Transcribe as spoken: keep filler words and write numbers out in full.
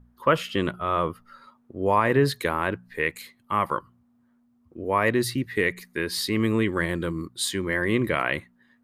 question of why does God pick Avram? Why does he pick this seemingly random Sumerian guy